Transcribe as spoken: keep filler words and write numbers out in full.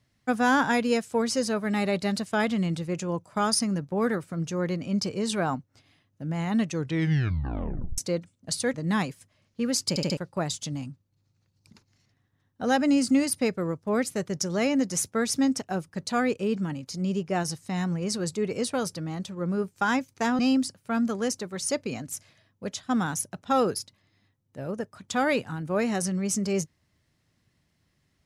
Rafah, I D F forces overnight identified an individual crossing the border from Jordan into Israel. The man, a Jordanian, asserted the knife. He was taken for questioning. A Lebanese newspaper reports that the delay in the disbursement of Qatari aid money to needy Gaza families was due to Israel's demand to remove five thousand names from the list of recipients, which Hamas opposed, though the Qatari envoy has in recent days